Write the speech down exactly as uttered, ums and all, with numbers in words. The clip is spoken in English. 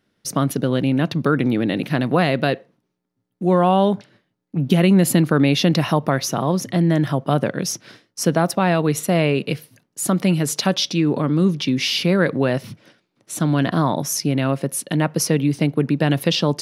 responsibility, not to burden you in any kind of way, but we're all getting this information to help ourselves and then help others. So that's why I always say, if something has touched you or moved you, share it with someone else. You know, if it's an episode you think would be beneficial